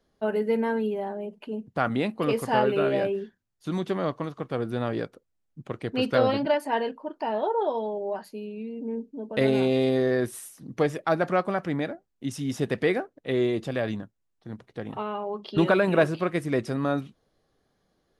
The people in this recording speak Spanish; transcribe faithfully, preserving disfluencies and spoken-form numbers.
Flores de Navidad, a ver qué, También con los qué cortadores de sale de Navidad. ahí. Eso es mucho mejor con los cortadores de Navidad. Porque, pues ¿Necesito claro, engrasar el cortador o así no pasa nada? eh, s- pues haz la prueba con la primera y si se te pega, eh, échale harina. Échale un poquito de harina. Ah, ok, Nunca lo ok, ok. engrases porque si le echas más,